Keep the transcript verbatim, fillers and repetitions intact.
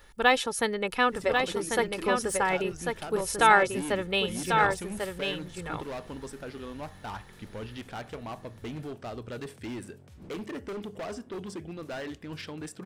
But I shall send an account of it. But I shall send an account of society with stars instead of names. Stars instead of names, you know. Do lado quando você está jogando no ataque, que pode indicar que é um mapa bem voltado para defesa. Entretanto, quase todo o segundo andar ele tem um chão destrutivo.